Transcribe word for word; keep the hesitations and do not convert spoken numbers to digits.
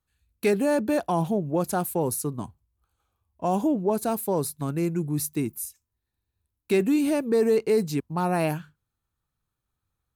Kedu ebe Ohum Waterfalls nọ? Ohum Waterfalls nọ n'Enugu steeti. Kedu ihe mere e ji mara ya?